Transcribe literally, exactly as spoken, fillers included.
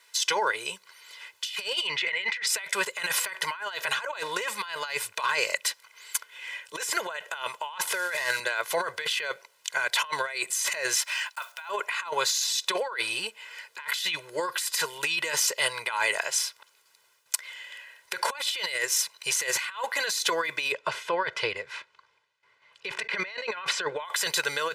story change and intersect with and affect my life, and how do I live my life by it? Listen to what um, author and uh, former bishop uh, Tom Wright says about how a story actually works to lead us and guide us. The question is, he says, how can a story be authoritative? If the commanding officer walks into the military